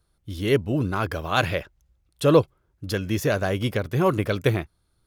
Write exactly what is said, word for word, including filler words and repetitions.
یہ بو ناگوار ہے۔ چلو جلدی سے ادائیگی کرتے ہیں اور نکلتے ہیں۔